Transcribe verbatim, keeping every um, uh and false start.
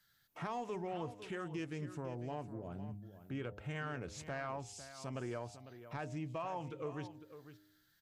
how the role of caregiving for a loved one, be it a parent, a spouse, somebody else, has evolved over